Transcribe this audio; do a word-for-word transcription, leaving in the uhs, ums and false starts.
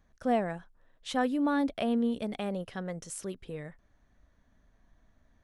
Clara, shall you mind Amy and Annie comin' to sleep here?